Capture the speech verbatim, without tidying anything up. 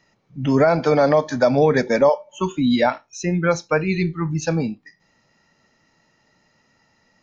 Durante una notte d'amore, però, Sofia sembra sparire improvvisamente.